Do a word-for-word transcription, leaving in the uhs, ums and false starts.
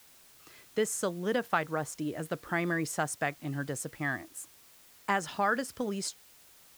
This solidified Rusty as the primary suspect in her disappearance. As hard as police